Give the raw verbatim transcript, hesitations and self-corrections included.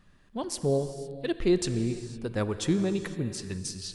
Once more, it appeared to me that there were too many coincidences.